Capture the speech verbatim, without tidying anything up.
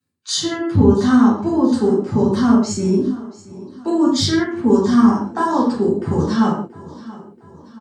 吃葡萄不吐葡萄皮，不吃葡萄倒吐葡萄。